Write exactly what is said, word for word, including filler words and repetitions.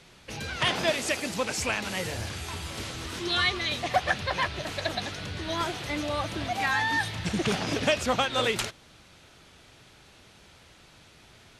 And thirty seconds for the Slaminator. Slimy. Lots and lots of guns. That's right, Lily.